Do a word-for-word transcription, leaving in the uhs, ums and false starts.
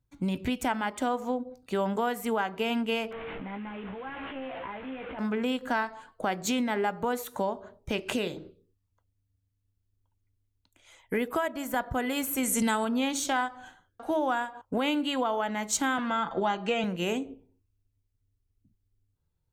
ni Peter Matovu, kiongozi wa genge, na naibu wake aliyetambulika kwa jina la Bosco pekee. Rekodi za polisi zinaonyesha kuwa wengi wa wanachama wa genge